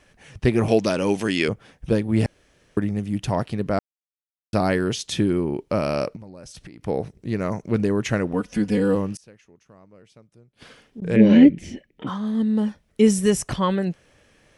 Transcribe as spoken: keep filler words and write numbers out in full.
they could hold that over you. Like, we have a recording of you talking about desires to uh, molest people, you know, when they were trying to work through their own sexual trauma or something. What? And, um, is this common